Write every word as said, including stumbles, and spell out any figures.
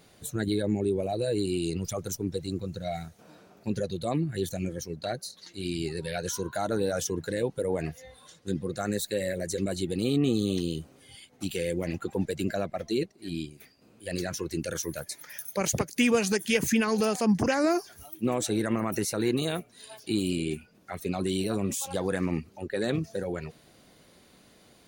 És una lliga molt igualada i nosaltres competim contra, contra tothom, ahí estan els resultats i de vegades surt car, de vegades surt creu, però bueno, l'important és que la gent vagi venint i, i que, bueno, que competim cada partit i, i aniran sortint els resultats. Perspectives d'aquí a final de temporada? No, seguir amb la mateixa línia i al final de lliga doncs, ja veurem on quedem, però bueno,